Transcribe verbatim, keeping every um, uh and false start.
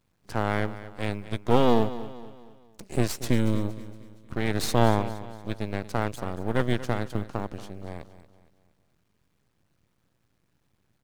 time, and the goal is to create a song within that time slot, or whatever you're trying to accomplish in that.